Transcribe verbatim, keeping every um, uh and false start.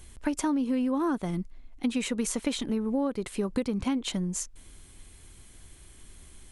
Pray tell me who you are, then, and you shall be sufficiently rewarded for your good intentions."